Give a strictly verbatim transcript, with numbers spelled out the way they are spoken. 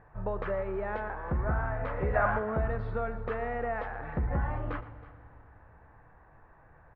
botella y las mujeres solteras.